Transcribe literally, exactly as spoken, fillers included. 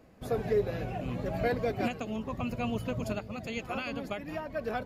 नहीं तो उनको कम से कम उस पर कुछ रखना चाहिए था ना। जो